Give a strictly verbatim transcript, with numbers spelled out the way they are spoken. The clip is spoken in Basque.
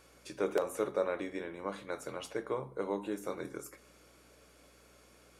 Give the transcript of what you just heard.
Antsietatean zertan ari diren imajinatzen hasteko, egokia izan daitezke.